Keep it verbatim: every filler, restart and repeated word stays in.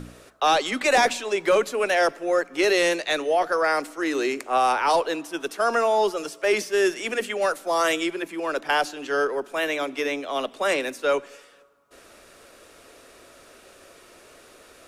Uh, you could actually go to an airport, get in, and walk around freely uh, out into the terminals and the spaces, even if you weren't flying, even if you weren't a passenger or planning on getting on a plane. And so